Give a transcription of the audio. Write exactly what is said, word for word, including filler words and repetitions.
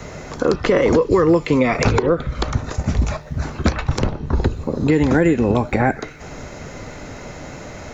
Okay, what we're looking at here, what we're getting ready to look at,